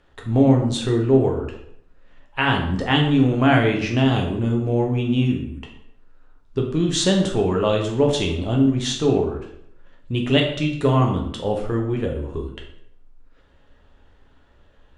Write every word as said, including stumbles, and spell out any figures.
mourns her lord, and annual marriage now no more renewed. The blue centaur lies rotting unrestored, neglected garment of her widowhood.